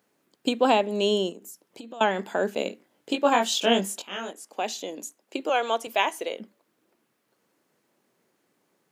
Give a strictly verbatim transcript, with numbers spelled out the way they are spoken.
People have needs. People are imperfect. People have strengths, talents, questions. People are multifaceted.